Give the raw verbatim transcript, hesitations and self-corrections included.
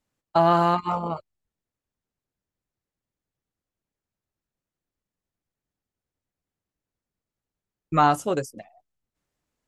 ああ、まあそうですね。